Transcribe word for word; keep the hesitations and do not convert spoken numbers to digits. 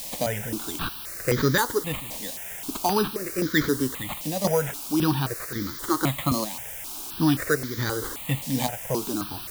volume increase. Okay, so that's what this is here. It's always going to increase or decrease. In other words, we don't have extrema. It's not going to turn around. The only extrema you have is if you had a closed interval.